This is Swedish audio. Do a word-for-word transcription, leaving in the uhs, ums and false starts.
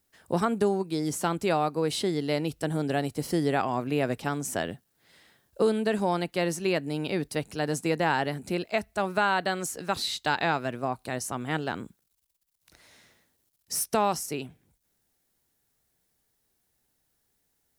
Och han dog i Santiago i Chile nittonhundranittiofyra av levercancer. Under Honeckers ledning utvecklades D D R till ett av världens värsta övervakarsamhällen. Stasi.